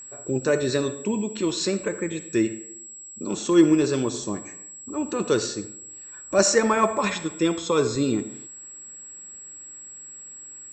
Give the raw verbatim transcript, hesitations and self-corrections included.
contradizendo tudo o que eu sempre acreditei. Não sou imune às emoções. Não tanto assim. Passei a maior parte do tempo sozinha.